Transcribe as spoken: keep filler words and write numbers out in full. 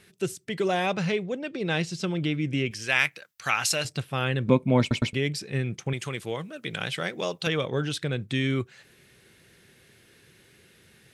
The Speaker Lab. Hey, wouldn't it be nice if someone gave you the exact process to find and book more gigs in twenty twenty-four? That'd be nice, right? Well, I'll tell you what, we're just going to do